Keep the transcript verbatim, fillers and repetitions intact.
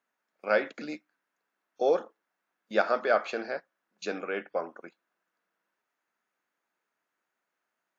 Right click और यहां पे ऑप्शन है जनरेट बाउंड्री।